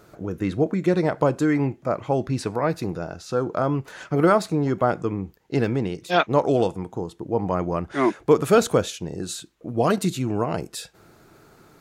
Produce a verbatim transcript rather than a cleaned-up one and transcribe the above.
with these. What were you getting at by doing that whole piece of writing there? So um, I'm going to be asking you about them in a minute. Yeah. Not all of them, of course, but one by one. Oh. But the first question is, why did you write?